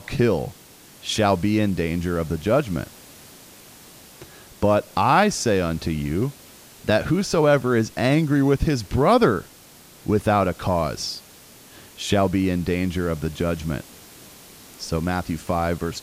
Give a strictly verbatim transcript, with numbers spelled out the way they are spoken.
kill shall be in danger of the judgment. But I say unto you, that whosoever is angry with his brother without a cause shall be in danger of the judgment. So Matthew five, verse